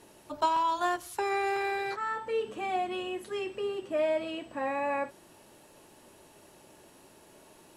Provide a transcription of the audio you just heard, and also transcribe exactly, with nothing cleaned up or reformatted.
A ball of fur. Happy kitty, sleepy kitty, purr.